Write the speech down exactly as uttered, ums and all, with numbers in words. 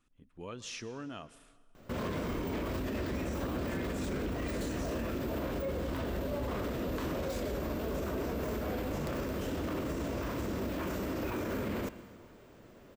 It was sure enough.